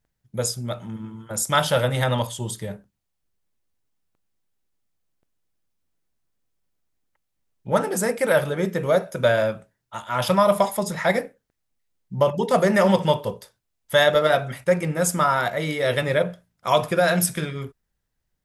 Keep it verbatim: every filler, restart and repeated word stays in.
بس ما, ما اسمعش اغانيها انا مخصوص كده. وانا بذاكر اغلبيه الوقت ب... ع- عشان اعرف احفظ الحاجه بربطها باني اقوم اتنطط. فببقى محتاج ان اسمع اي اغاني راب، اقعد كده امسك